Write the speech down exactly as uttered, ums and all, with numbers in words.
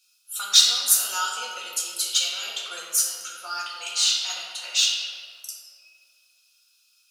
Functionals allow the ability to generate grids and provide mesh adaptation.